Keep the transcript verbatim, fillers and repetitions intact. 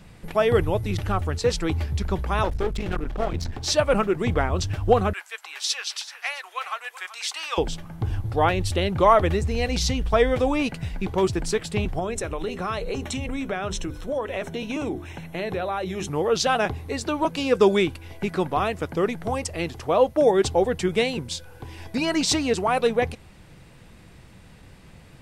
player in Northeast Conference history to compile thirteen hundred points, seven hundred rebounds, one hundred fifty assists, and one hundred fifty steals. Brian Stan Garvin is the N E C Player of the Week. He posted sixteen points and a league-high eighteen rebounds to thwart F D U. And L I U's Nora Zana is the Rookie of the Week. He combined for thirty points and twelve boards over two games. The N E C is widely recognized